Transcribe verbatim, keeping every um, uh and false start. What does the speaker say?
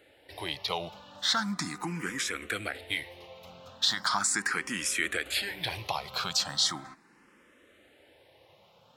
贵州山地公园省的美玉，是喀斯特地学的天然百科全书。